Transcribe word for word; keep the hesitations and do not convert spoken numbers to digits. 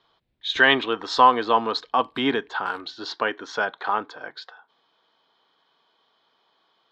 Strangely, the song is almost upbeat at times, despite the sad context.